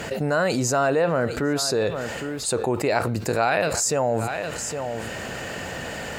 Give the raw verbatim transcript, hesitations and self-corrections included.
Maintenant, ils enlèvent un peu ce, ce côté arbitraire, si on veut.